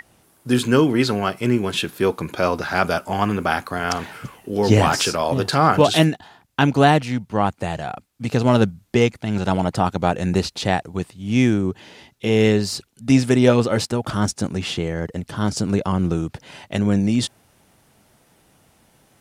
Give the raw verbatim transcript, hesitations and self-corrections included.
there's no reason why anyone should feel compelled to have that on in the background or yes. watch it all yes. the time. Well, Just, and I'm glad you brought that up, because one of the big things that I want to talk about in this chat with you is these videos are still constantly shared and constantly on loop. And when these